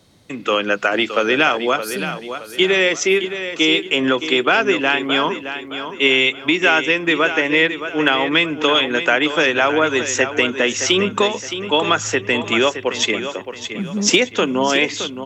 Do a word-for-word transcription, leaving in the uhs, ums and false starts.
en la tarifa del agua, quiere decir que en lo que va del año, eh, Villa Allende va a tener un aumento en la tarifa del agua del setenta y cinco coma setenta y dos por ciento. Si esto no es